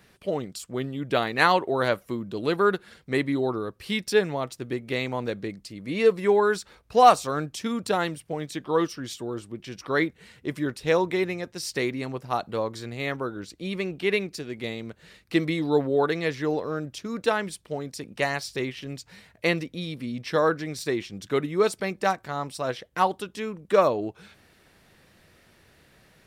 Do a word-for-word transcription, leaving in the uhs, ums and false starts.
points when you dine out or have food delivered. Maybe order a pizza and watch the big game on that big T V of yours. Plus, earn two times points at grocery stores, which is great if you're tailgating at the stadium with hot dogs and hamburgers. Even getting to the game can be rewarding, as you'll earn two times points at gas stations and E V charging stations. Go to usbank.com slash altitude go.